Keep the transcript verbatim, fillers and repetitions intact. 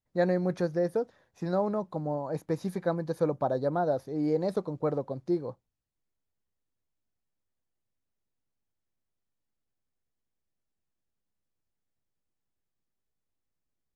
Ya no hay muchos de esos, sino uno como específicamente solo para llamadas. Y en eso concuerdo contigo.